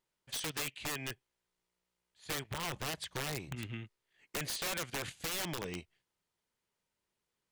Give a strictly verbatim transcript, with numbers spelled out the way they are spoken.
so they can say, wow, that's great. Mm-hmm. Instead of their family